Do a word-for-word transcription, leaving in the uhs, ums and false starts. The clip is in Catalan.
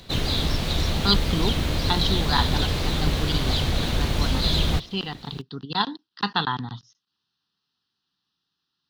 El club ha jugat a les categories de segona i tercera territorial catalanes.